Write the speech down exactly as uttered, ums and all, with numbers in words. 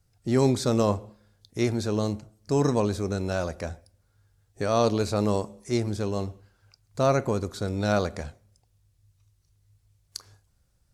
Jung sanoo, ihmisellä on turvallisuuden nälkä. Ja Adler sanoo, ihmisellä on tarkoituksen nälkä.